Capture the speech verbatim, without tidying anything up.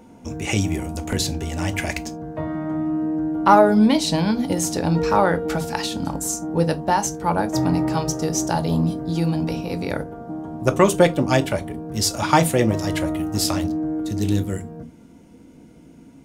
behavior of the person being eye-tracked. Our mission is to empower professionals with the best products when it comes to studying human behavior. The ProSpectrum eye tracker is a high frame rate eye tracker designed to deliver